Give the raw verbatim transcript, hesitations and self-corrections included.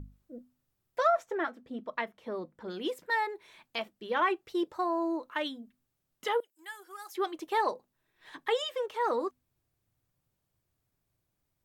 vast amounts of people. I've killed policemen, F B I people. I don't know who else you want me to kill. I even killed